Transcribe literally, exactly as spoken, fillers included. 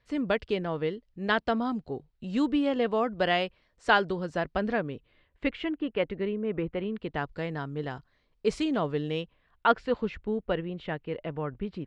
سمبٹ کے ناول ناتمام کو you be L award برائے سال دو ہزار پندرہ میں فکشن کی کیٹگری میں بہترین کتاب کا انعام ملا۔ اسی ناول نے عکس خوشبو پروین شاکر ایوارڈ بھی جیتا۔